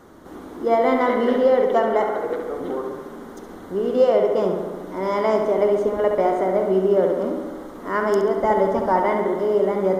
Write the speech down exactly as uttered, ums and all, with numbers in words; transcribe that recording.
இதெல்லாம் நான் video எடுக்காமல video எடுக்கேன், அதனால் சில விஷயங்களை பேசாத வீடியோ எடுக்கேன். ஆமாம், இருபத்தாறு லட்சம் கடன் இருக்குது, எல்லாம்